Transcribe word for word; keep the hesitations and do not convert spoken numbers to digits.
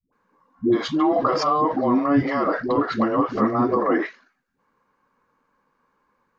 Estuvo casado con una hija del actor español Fernando Rey.